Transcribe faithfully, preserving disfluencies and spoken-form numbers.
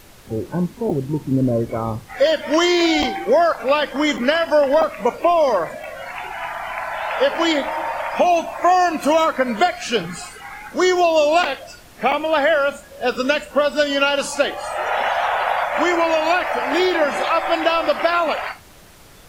and forward-looking America. If we work like we've never worked before, if we hold firm to our convictions, we will elect Kamala Harris as the next President of the United States. We will elect leaders up and down the ballot